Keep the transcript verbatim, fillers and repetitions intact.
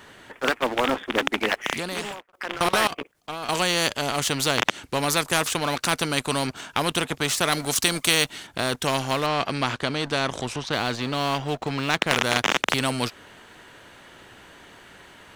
طرف افغان صورت بگیره. یعنی حالا آقای هاشمزای با معذرت که حرف شما را قطع میکنم، همونطور که پیشتر هم گفتیم که تا حالا محکمه در خصوص از اینا حکم نکرده که اینا مج...